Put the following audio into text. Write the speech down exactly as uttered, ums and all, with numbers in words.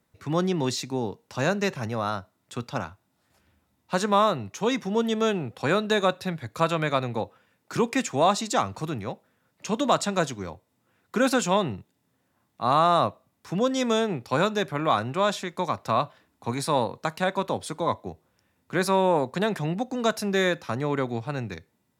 부모님 모시고 더현대 다녀와. 좋더라. 하지만 저희 부모님은 더현대 같은 백화점에 가는 거 그렇게 좋아하시지 않거든요. 저도 마찬가지고요. 그래서 전 아, 부모님은 더현대 별로 안 좋아하실 것 같아. 거기서 딱히 할 것도 없을 것 같고. 그래서 그냥 경복궁 같은 데 다녀오려고 하는데